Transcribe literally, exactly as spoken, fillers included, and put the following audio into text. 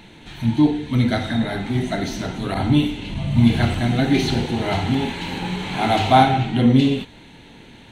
untuk meningkatkan lagi tali silaturahmi, meningkatkan lagi silaturahmi, harapan demi